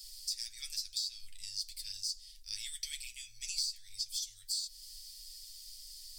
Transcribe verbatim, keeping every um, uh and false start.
to have you on this episode is because uh, you were doing a new mini-series of sorts